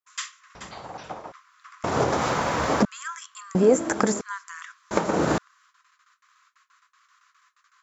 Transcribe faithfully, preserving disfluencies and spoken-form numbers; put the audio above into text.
Белый инвест Краснодар.